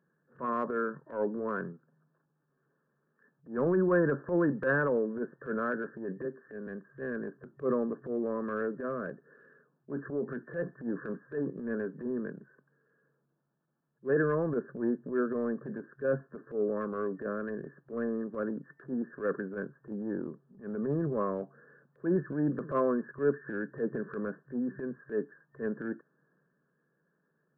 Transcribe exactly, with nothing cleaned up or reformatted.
Father are one. The only way to fully battle this pornography addiction and sin is to put on the full armor of God, which will protect you from Satan and his demons. Later on this week, we're going to discuss the full armor of God and explain what each piece represents to you. In the meanwhile, please read the following scripture taken from Ephesians six, ten through